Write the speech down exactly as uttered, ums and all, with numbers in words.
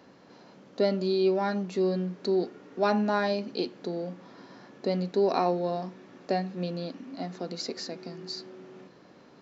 twenty one June two one nine eight two, twenty two hour ten minute and forty six Seconds.